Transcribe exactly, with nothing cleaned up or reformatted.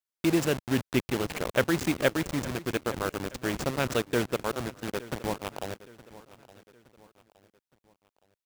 it is a ridiculous show. Every se- every season is a different murder mystery. Sometimes like there's the murder mystery that's been going on all